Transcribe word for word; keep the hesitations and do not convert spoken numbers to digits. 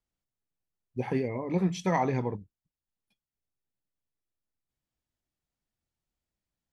دي حقيقه، آه، لازم تشتغل عليها برضه.